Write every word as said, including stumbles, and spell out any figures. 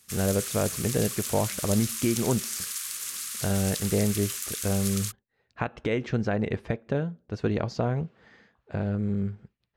Na, da wird zwar zum Internet geforscht, aber nicht gegen uns. Äh, in der Hinsicht ähm, hat Geld schon seine Effekte, das würde ich auch sagen. Ähm,